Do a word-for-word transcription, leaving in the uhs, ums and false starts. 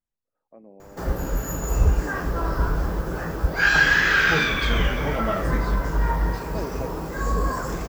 あのー、当時の中国の方がまだ先進。